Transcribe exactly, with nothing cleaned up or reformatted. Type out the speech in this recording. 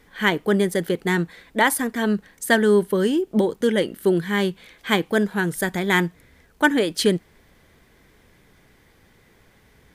Hải quân Nhân dân Việt Nam đã sang thăm, giao lưu với Bộ Tư lệnh Vùng hai, Hải quân Hoàng gia Thái Lan. Quan hệ truyền